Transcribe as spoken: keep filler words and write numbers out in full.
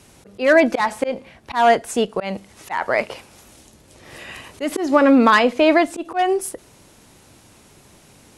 Iridescent palette sequin fabric. This is one of my favorite sequins.